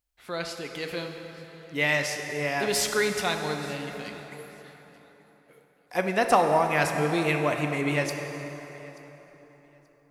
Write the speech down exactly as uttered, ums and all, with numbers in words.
for us to give him. Yes, yeah. It was screen time more than anything. I mean, that's a long-ass movie, and what, he maybe has